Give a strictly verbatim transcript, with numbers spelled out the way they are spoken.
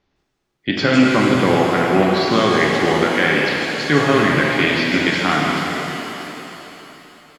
He turned from the door and walked slowly toward the gate, still holding the keys in his hand.